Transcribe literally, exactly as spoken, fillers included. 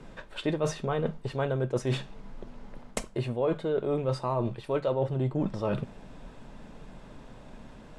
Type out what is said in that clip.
Versteht ihr, was ich meine? Ich meine damit, dass ich, ich wollte irgendwas haben. Ich wollte aber auch nur die guten Seiten.